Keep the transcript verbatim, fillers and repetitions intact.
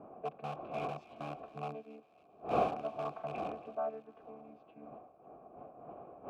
that contains three communities. The whole country is divided between these two.